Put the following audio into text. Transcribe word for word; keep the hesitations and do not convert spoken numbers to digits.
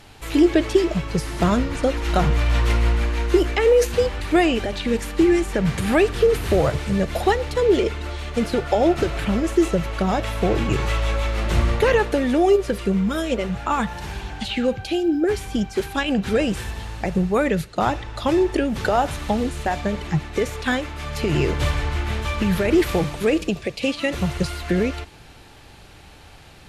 liberty of the sons of God. We earnestly pray that you experience a breaking forth in the quantum leap into all the promises of God for you. Gird up the loins of your mind and heart as you obtain mercy to find grace by the word of God coming through God's own servant at this time to you. Be ready for great impartation of the Spirit